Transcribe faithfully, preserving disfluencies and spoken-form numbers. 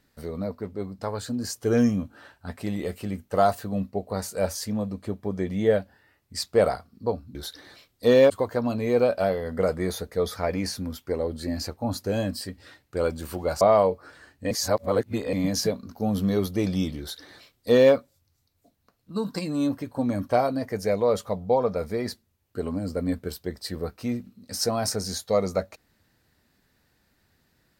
Né? Porque eu estava achando estranho aquele, aquele tráfego um pouco acima do que eu poderia esperar. Bom, isso. É, de qualquer maneira, agradeço aqui aos raríssimos pela audiência constante, pela divulgação, pela experiência com os meus delírios. É, não tem nem o que comentar, né? Quer dizer, lógico, a bola da vez, pelo menos da minha perspectiva aqui, são essas histórias da